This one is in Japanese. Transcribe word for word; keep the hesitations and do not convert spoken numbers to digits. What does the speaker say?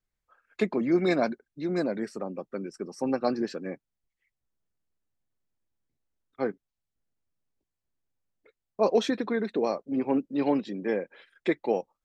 結構有名な、有名なレストランだったんですけど、そんな感じでしたね。はい。あ、教えてくれる人は日本、日本人で、結構